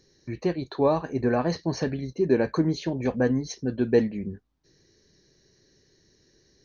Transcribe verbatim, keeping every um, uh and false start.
du territoire et de la responsabilité de la commission d'urbanisme de Belledune.